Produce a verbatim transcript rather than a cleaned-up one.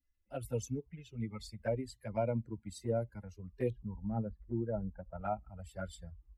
els dels nuclis universitaris que varen propiciar que resultés normal escriure en català a la xarxa.